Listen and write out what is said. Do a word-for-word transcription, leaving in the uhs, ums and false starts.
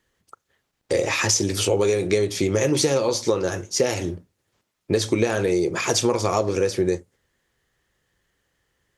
آه، حاسس ان في صعوبه جامد جامد فيه، مع انه سهل اصلا، يعني سهل. الناس كلها يعني ما حدش مره صعبه في الرسم ده.